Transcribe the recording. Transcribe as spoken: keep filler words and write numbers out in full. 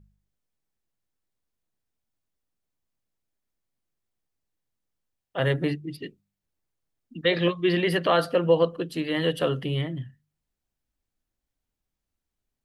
अरे बिजली से देख लो, बिजली से तो आजकल बहुत कुछ चीजें हैं जो चलती हैं।